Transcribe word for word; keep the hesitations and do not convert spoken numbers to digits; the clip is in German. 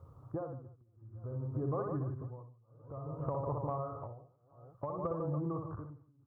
Ja, wenn ihr neugierig geworden seid, dann schaut doch mal auf online Bindestrich